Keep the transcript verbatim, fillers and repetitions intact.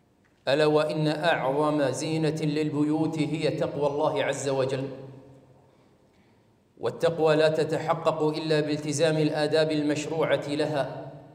ألا وإن أعظم زينة للبيوت هي تقوى الله عز وجل، والتقوى لا تتحقق إلا بالتزام الآداب المشروعة لها